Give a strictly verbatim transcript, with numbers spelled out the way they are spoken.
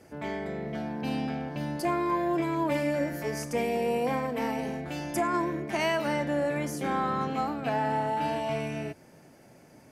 Don't know if it's day or night, don't care whether it's wrong or right.